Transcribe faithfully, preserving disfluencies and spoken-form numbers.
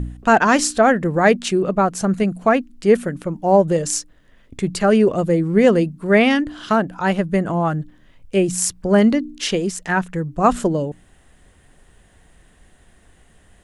But I started to write you about something quite different from all this, to tell you of a really grand hunt I have been on, a splendid chase after buffalo.